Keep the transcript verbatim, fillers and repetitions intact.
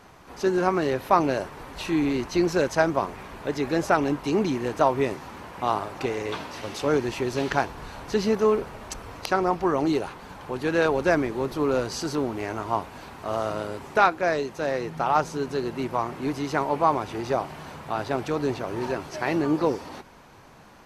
甚至他们也放了去精舍参访，而且跟上人顶礼的照片，啊，给所有的学生看，这些都相当不容易了。我觉得我在美国住了四十五年了哈，呃，大概在达拉斯这个地方，尤其像奥巴马学校，啊，像 Jordan 小学这样，才能够